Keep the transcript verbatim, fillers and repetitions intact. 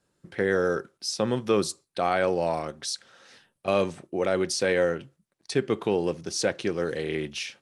compare some of those dialogues of what I would say are typical of the secular age